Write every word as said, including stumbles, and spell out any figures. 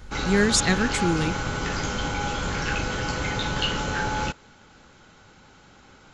Yours ever truly,